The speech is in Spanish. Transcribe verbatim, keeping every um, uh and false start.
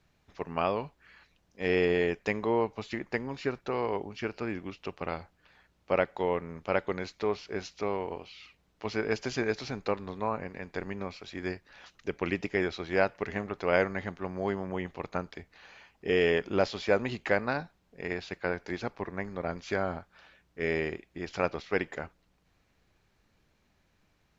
formado. Eh, tengo, pues, sí, tengo un cierto, un cierto disgusto para, para con, para con estos, estos, pues, este, estos entornos, ¿no? En, en términos así de, de política y de sociedad. Por ejemplo, te voy a dar un ejemplo muy, muy, muy importante. Eh, la sociedad mexicana eh, se caracteriza por una ignorancia eh, estratosférica.